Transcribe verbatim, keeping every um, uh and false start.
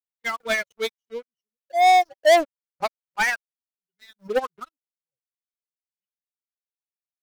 out last week, students all over the class demand more gun control.